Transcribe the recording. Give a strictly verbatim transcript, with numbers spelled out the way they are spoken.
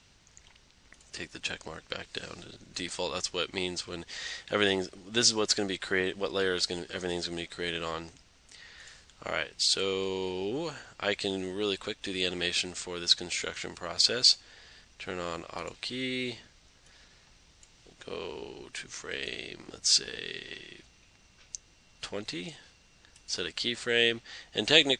take the check mark back down to default. That's what it means when everything's, this is what's going to be created, what layer is going to, everything's going to be created on. Alright, so I can really quick do the animation for this construction process. Turn on auto key, go to frame, let's say twenty, set a keyframe, and technically